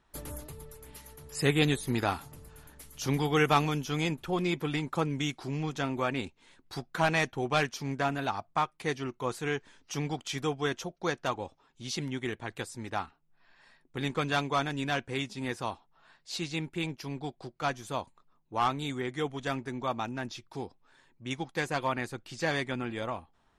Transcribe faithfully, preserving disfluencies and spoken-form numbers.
세계뉴스입니다. 중국을 방문 중인 토니 블링컨 미 국무장관이 북한의 도발 중단을 압박해 줄 것을 중국 지도부에 촉구했다고 이십육 일 밝혔습니다. 블링컨 장관은 이날 베이징에서 시진핑 중국 국가주석, 왕이 외교부장 등과 만난 직후 미국 대사관에서 기자회견을 열어